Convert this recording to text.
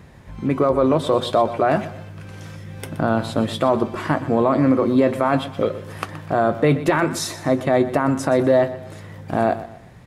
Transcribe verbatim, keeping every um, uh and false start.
Miguel Veloso style player. Uh, so style of the pack more like. And then we've got Jedvaj, uh, Big Dance, aka Dante there. Uh,